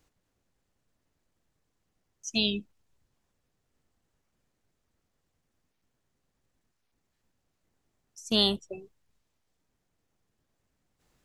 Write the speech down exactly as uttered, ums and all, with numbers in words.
Sim. Sim, sim.